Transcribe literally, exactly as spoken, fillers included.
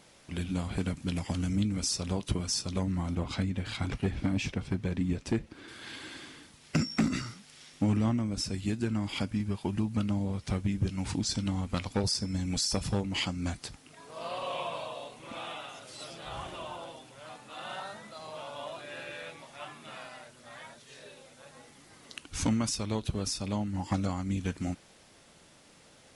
لله رب العالمین و الصلاة و السلام علی خیر خلقه و اشرف بریته مولانا و سیدنا حبیب قلوبنا و طبیب نفوسنا ابوالقاسم مصطفی محمد. ثم الصلاة و السلام علی امیر المؤمنین